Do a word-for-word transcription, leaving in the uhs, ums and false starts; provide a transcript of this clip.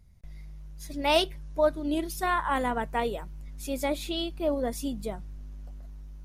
Snake pot unir-se a la batalla, si és així que ho desitja.